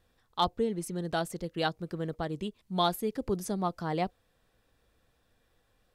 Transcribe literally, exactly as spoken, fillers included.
අප්‍රේල් විසි වෙනිදා සිට ක්‍රියාත්මක වන පරිදි මාසයක පොදු සමා කාලයක්